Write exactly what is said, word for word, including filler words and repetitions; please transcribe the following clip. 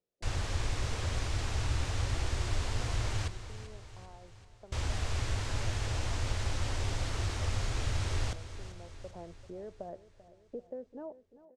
Most of the time here, but if there's no